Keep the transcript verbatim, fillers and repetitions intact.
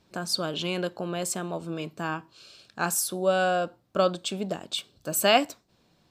a sua agenda, comece a movimentar a sua produtividade, tá certo?